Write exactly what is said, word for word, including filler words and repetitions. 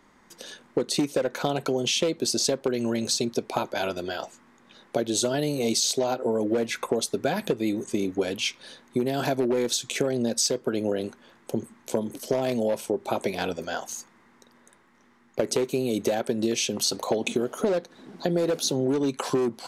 What teeth that are conical in shape as the separating rings seem to pop out of the mouth. By designing a slot or a wedge across the back of the, the wedge, you now have a way of securing that separating ring from, from flying off or popping out of the mouth. By taking a dappen dish and some cold cure acrylic, I made up some really crude